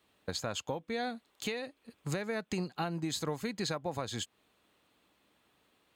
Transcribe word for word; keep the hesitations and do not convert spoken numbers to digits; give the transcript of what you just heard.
στα Σκόπια και βέβαια την αντιστροφή της απόφασης